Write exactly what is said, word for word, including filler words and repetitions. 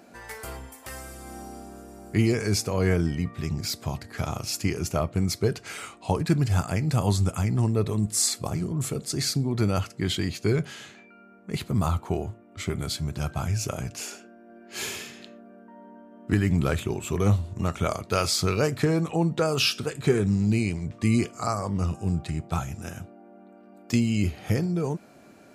Hier ist euer Lieblingspodcast. Hier ist Ab ins Bett. Heute mit der elfhundertzweiundvierzigsten Gute-Nacht-Geschichte. Ich bin Marco. Schön, dass ihr mit dabei seid. Wir legen gleich los, oder? Na klar, das Recken und das Strecken. Nehmt die Arme und die Beine, die Hände und